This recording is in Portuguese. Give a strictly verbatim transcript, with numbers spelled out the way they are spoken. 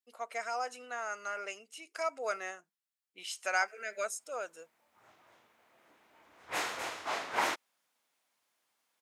Qualquer raladinho na na lente, acabou, né. Estraga o negócio todo.